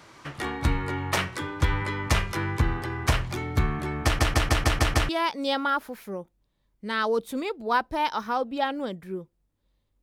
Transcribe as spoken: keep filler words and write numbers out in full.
Ye niema afoforo na wotumi boa pe ohaw bia no aduro